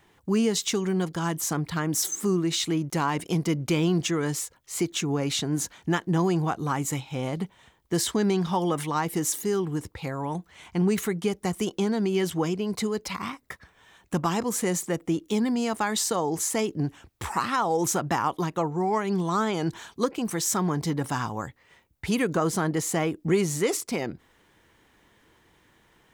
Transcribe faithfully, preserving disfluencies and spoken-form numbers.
We as children of God sometimes foolishly dive into dangerous situations, not knowing what lies ahead. The swimming hole of life is filled with peril, and we forget that the enemy is waiting to attack. The Bible says that the enemy of our soul, Satan, prowls about like a roaring lion looking for someone to devour. Peter goes on to say, resist him.